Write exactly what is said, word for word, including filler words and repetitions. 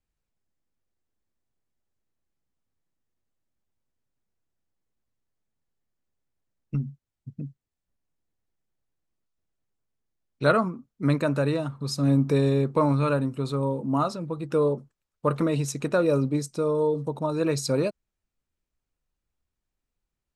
Claro, me encantaría. Justamente podemos hablar incluso más, un poquito, porque me dijiste que te habías visto un poco más de la historia.